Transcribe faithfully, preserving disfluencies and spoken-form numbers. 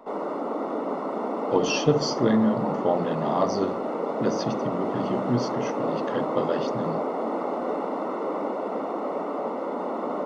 Aus Schiffslänge und Form der Nase lässt sich die mögliche Höchstgeschwindigkeit berechnen.